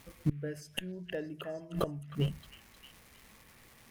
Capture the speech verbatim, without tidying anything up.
Basque Telecom Company.